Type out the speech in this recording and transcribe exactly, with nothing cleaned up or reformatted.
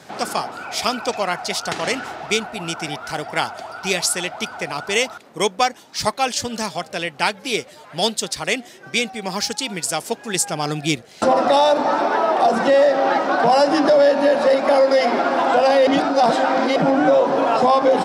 দফা শান্ত করার চেষ্টা করেন বিএনপির নীতি নির্ধারকরা। টিয়ার সেলে টিকতে না পেরে রোববার সকাল সন্ধ্যা হরতালের ডাক দিয়ে মঞ্চ ছাড়েন বিএনপি মহাসচিব মির্জা ফখরুল ইসলাম আলমগীর। সরকার আজকে পরাজিত হয়েছে, সেই কারণেই তারা এই সমাবেশ